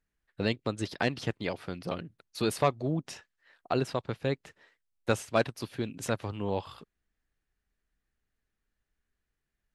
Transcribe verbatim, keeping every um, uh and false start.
Da denkt man sich, eigentlich hätten die aufhören sollen. So, es war gut, alles war perfekt. Das weiterzuführen ist einfach nur noch